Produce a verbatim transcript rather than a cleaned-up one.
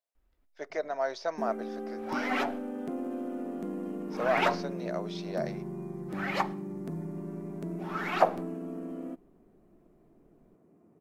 فكرنا ما يسمى بالفكر الديني سواء السني أو الشيعي.